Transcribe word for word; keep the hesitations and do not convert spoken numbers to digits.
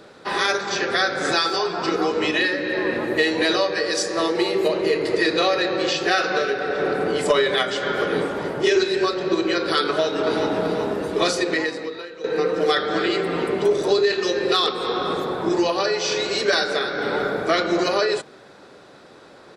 هر چقدر زمان جلو میره انقلاب اسلامی با اقتدار بیشتر داره ایفای نقش میکنه. یه روزی ما تو دنیا تنها بودیم، خواستیم به حزب الله لبنان کمک کنیم. تو خود لبنان گروه های شیعی بعضن و گروه های